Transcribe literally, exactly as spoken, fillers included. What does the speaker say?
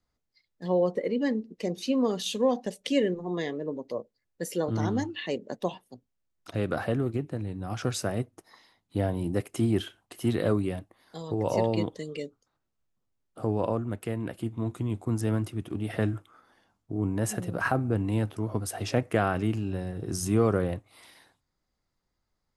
هو تقريبا كان في مشروع تفكير ان هم يعملوا مطار، بس لو امم اتعمل هيبقى تحفة. هيبقى حلو جدا لان عشر ساعات يعني ده كتير كتير قوي يعني. اه هو كتير اه جدا جدا. هو اه المكان اكيد ممكن يكون زي ما انتي بتقولي حلو، والناس هتبقى مم. حابة ان هي تروحه، بس هيشجع عليه ال- الزيارة يعني.